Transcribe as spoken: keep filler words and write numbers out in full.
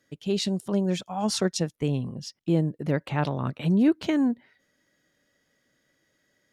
Vacation Fling. There's all sorts of things in their catalog. And you can